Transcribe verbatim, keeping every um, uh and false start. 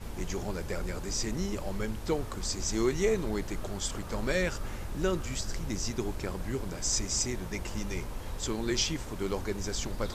Et durant la dernière décennie, en même temps que ces éoliennes ont été construites en mer, l'industrie des hydrocarbures n'a cessé de décliner. Selon les chiffres de l'organisation patronale,